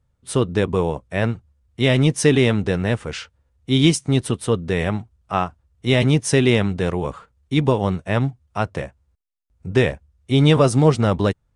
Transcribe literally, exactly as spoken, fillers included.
пятьсот дэ бэ о эн, и они цели эм дэ нефеш, и есть не пятьсот дэ эм, а, и они цели эм дэ руах, ибо он м, а т. д, и невозможно обладать